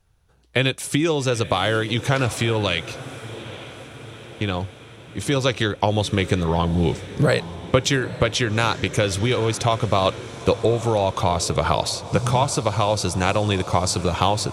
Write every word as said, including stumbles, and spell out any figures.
And it feels, as a buyer, you kind of feel like, you know, it feels like you're almost making the wrong move. Right. But you're but you're not, because we always talk about the overall cost of a house. The cost of a house is not only the cost of the house